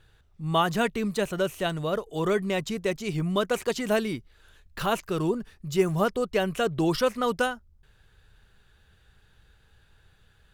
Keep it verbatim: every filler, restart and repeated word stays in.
माझ्या टीमच्या सदस्यांवर ओरडण्याची त्याची हिंमतच कशी झाली, खास करून जेव्हा तो त्यांचा दोषच नव्हता.